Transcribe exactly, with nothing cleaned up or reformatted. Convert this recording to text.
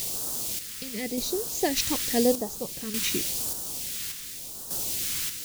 In addition, such top talent does not come cheap.